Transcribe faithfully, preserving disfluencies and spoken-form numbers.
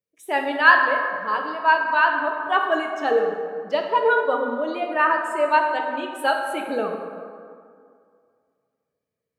सेमिनारमे भाग लेबाक बाद हम प्रफुल्लित छलहुँ जखन हम बहुमूल्य ग्राहक सेवा तकनीक सब सिखलहुँ।